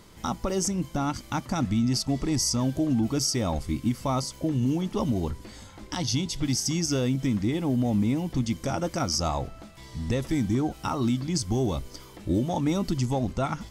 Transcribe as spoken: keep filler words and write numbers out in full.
apresentar a cabine de descompressão com o Lucas Selfie e faço com muito amor. A gente precisa entender o momento de cada casal, defendeu a Liga Lisboa. O momento de voltar